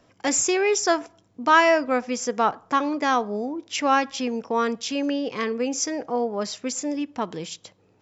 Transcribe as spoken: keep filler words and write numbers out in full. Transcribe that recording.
a series of biographies about Tang Da Wu, Chua Gim Guan Jimmy and Winston Oh was recently published